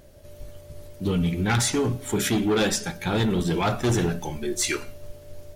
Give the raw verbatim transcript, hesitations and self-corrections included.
Don Ignacio fue figura destacada en los debates de la Convención.